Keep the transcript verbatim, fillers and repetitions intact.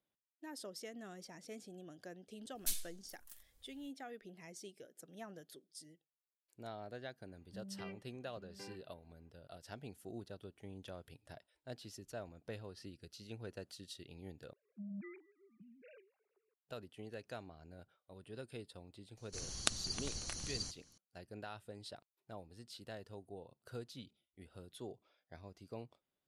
那首先呢，想先请你们跟听众们分享军医教育平台是一个怎么样的组织。那大家可能比较常听到的是、呃、我们的呃产品服务叫做军医教育平台，那其实在我们背后是一个基金会在支持营运的。到底军医在干嘛呢？呃、我觉得可以从基金会的使命愿景来跟大家分享。那我们是期待透过科技与合作，然后提供